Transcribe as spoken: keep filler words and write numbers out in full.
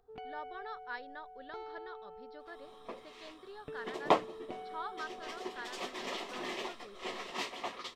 ଲବଣ ଆଇନ ଉଲ୍ଲଂଘନ ଅଭିଯୋଗରେ ସେ କେନ୍ଦ୍ରୀୟ କାରାଗାରରେ ଛଅ ମାସର କାରାଦଣ୍ଡରେ ଦଣ୍ଡିତ ହୋଇଥିଲେ।